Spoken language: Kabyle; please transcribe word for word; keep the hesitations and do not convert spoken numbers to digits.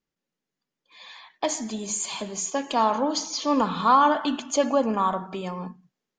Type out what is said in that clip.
Ad s-d-yesseḥbes takeṛṛust s unehhaṛ i yettaggaden Ṛebbi.